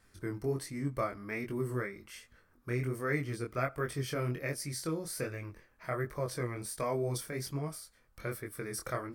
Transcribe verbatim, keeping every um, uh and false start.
It's been brought to you by Made with Rage. Made with Rage is a black British owned Etsy store selling Harry Potter and Star Wars face masks, perfect for this current